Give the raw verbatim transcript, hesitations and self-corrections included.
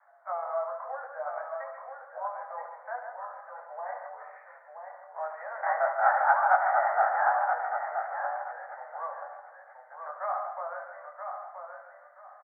uh, recorded that. I think long ago it said words still languish on the internet.